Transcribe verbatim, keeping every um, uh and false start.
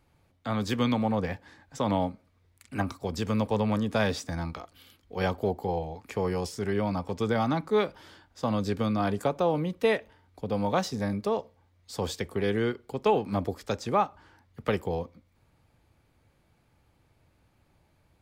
あの自分のもので、その、なんかこう自分の子供に対してなんか親孝行を強要するようなことではなく、その自分のあり方を見て子供が自然とそうしてくれることを、まあ僕たちはやっぱりこう